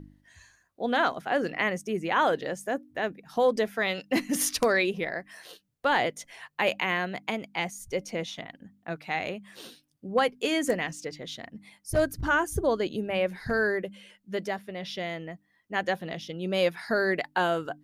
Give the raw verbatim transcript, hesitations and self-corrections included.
Well, no, if I was an anesthesiologist, that that'd be a whole different story here. But I am an esthetician, okay? What is an esthetician? So it's possible that you may have heard the definition, not definition, you may have heard of